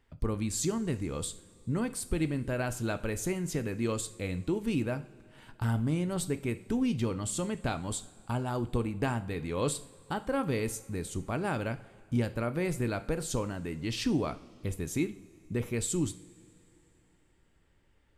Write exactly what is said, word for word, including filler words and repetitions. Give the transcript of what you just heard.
La provisión de Dios. No experimentarás la presencia de Dios en tu vida a menos de que tú y yo nos sometamos a la autoridad de Dios a través de su palabra y a través de la persona de Yeshua, es decir, de Jesús.